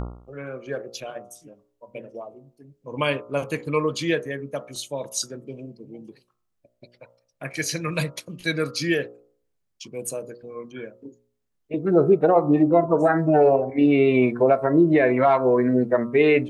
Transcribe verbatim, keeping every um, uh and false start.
L'energia che c'hai, va bene uguale. Ormai la tecnologia ti evita più sforzi del dovuto, quindi anche se non hai tante energie, ci pensa la tecnologia. E quello sì, però mi ricordo quando mi, con la famiglia arrivavo in un campeggio